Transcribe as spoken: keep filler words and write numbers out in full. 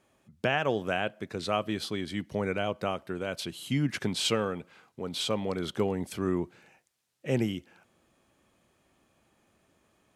battle that? Because obviously, as you pointed out, Doctor, that's a huge concern when someone is going through any